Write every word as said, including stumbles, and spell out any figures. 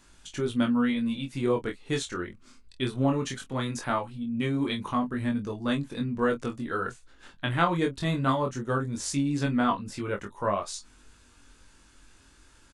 to his memory in the Ethiopic history is one which explains how he knew and comprehended the length and breadth of the earth, and how he obtained knowledge regarding the seas and mountains he would have to cross.